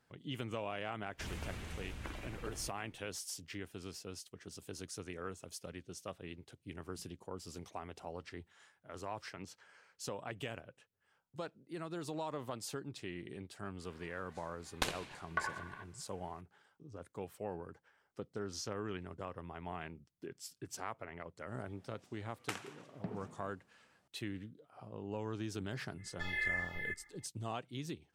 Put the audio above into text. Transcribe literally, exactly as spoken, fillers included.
Even though I am actually technically an earth scientist, a geophysicist, which is the physics of the earth, I've studied this stuff. I even took university courses in climatology as options. So I get it. But, you know, there's a lot of uncertainty in terms of the error bars and the outcomes and, and so on that go forward. But there's uh, really no doubt in my mind it's it's happening out there, and that we have to work hard to uh, lower these emissions. And uh, it's it's not easy.